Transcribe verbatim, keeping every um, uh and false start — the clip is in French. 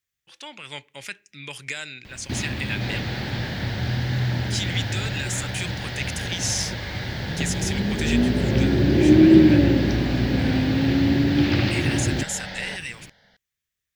Pourtant, par exemple, en fait, Morgane, la sorcière, est la mère qui lui donne la ceinture protectrice qui est censée le protéger du coup de du chevalier. Et là, ça devient sa mère et en fait,